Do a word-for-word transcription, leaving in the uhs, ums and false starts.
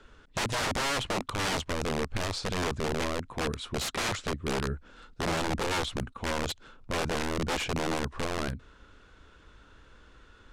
The embarrassment caused by the rapacity of their wide course was scarcely greater than the embarrassment caused by their ambition or their pride.